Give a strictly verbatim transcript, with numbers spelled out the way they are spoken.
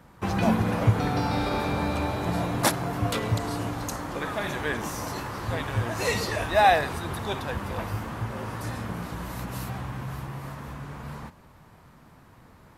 Stop. But it kind of is. It kind of is. It is, yeah. Yeah, it's, it's a good type though.